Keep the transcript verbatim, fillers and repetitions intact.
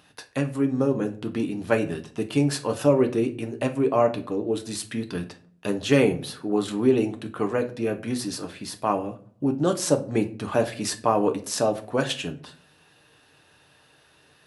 every moment to be invaded. The king's authority in every article was disputed, and James, who was willing to correct the abuses of his power, would not submit to have his power itself questioned.